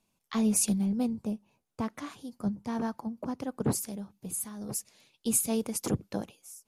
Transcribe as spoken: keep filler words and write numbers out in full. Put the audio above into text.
Adicionalmente, Takagi contaba con cuatro cruceros pesados y seis destructores.